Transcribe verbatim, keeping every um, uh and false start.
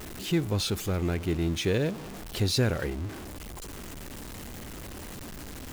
İki vasıflarına gelince kezer'in